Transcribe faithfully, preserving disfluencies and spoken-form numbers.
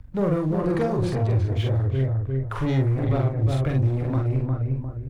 No, I don't want to go, said Jessica sharply, querying about spending your money, money, money.